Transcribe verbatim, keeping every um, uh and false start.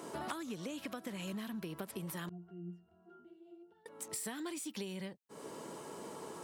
Al je lege batterijen naar een B-pad inzamelen. Samen recycleren.